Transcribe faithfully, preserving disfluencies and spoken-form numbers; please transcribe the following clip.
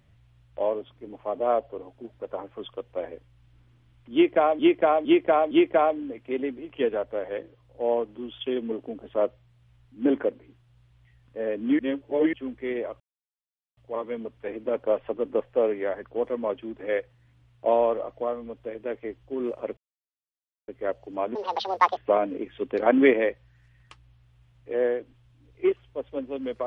और उसके मफादात और हुकूक का तहफ़्फ़ुज़ करता है। ये काम ये काम ये काम ये काम अकेले भी किया जाता है और दूसरे मुल्कों के साथ मिलकर भी। कोई चूँकि अक़वाम मुत्तहिदा का सदर दफ्तर या हेडक्वार्टर मौजूद है और अक़वाम मुत्तहिदा के कुल अरकान के आपको मालूम है पाकिस्तान एक सौ तिरानवे है। इस पस मंज़र में